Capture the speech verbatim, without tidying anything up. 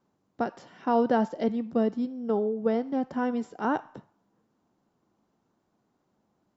But how does anybody know when their time is up?